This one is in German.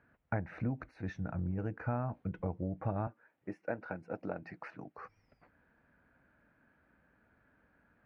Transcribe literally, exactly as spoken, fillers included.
Ein Flug zwischen Amerika und Europa ist ein Transatlantikflug.